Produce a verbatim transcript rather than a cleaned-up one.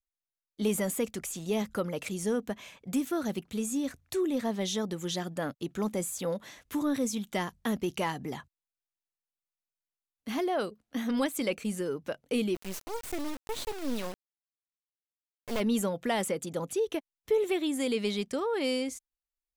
Les insectes auxiliaires comme la chrysope dévorent avec plaisir tous les ravageurs de vos jardins et plantations pour un résultat impeccable. Hello, moi c'est la chrysope et les pucerons c'est mon péché mignon. La mise en place est identique, pulvériser les végétaux et